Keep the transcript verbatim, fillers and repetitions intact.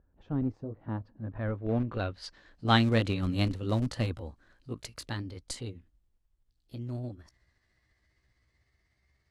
A shiny silk hat and a pair of worn gloves, lying ready on the end of a long table, looked expanded too. Enormous.